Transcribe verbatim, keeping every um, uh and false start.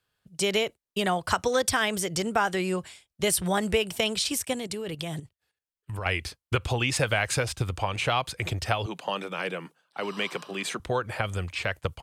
did it, you know, a couple of times. It didn't bother you. This one big thing, she's going to do it again. Right. The police have access to the pawn shops and can tell who pawned an item. I would make a police report and have them check the